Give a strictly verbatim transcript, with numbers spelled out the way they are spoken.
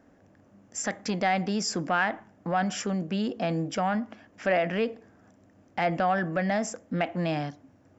Saktiandi Supaat, Wan Soon Bee and John Frederick Adolphus McNair.